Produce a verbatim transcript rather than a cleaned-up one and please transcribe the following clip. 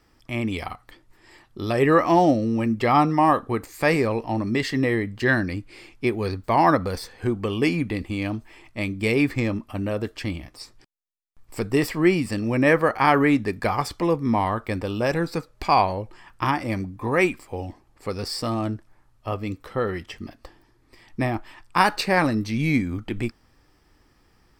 Antioch. Later on, when John Mark would fail on a missionary journey, it was Barnabas who believed in him and gave him another chance. For this reason, whenever I read the Gospel of Mark and the letters of Paul, I am grateful for the son of encouragement. Now, I challenge you to be